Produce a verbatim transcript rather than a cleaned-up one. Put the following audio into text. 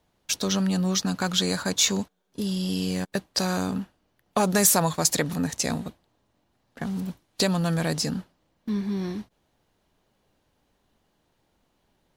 что же мне нужно, как же я хочу. И это одна из самых востребованных тем. Вот. Прям вот тема номер один. Угу.